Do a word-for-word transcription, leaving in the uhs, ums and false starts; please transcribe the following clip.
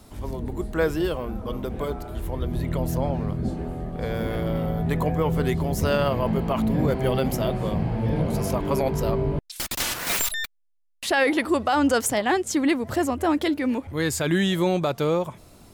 Enfin, beaucoup de plaisir, une bande de potes qui font de la musique ensemble. Euh, dès qu'on peut, on fait des concerts un peu partout et puis on aime ça, quoi. Donc ça, ça représente ça. Je suis avec le groupe Bounds of Silence, si vous voulez vous présenter en quelques mots. Oui, salut Yvon Bator.